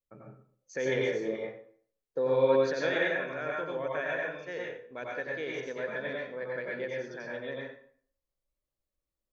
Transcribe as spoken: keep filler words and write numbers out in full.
सही है सही है। तो चलो यार, मजा तो बहुत आया तुमसे बात करके। इसके बाद हमें पहेलियां सुलझाने में